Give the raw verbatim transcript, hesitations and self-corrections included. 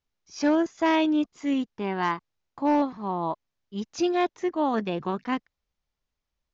詳細については広報いちがつ号でご確認